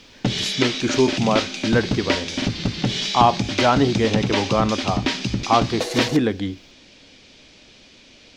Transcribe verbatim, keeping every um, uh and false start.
جس میں کشور کمار لڑ کے بارے میں آپ جان ہی گئے ہیں کہ وہ گانا تھا آ کے سیدھی لگی